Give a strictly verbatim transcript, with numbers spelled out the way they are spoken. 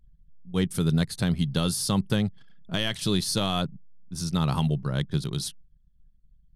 wait for the next time he does something. I actually saw, this is not a humble brag because it was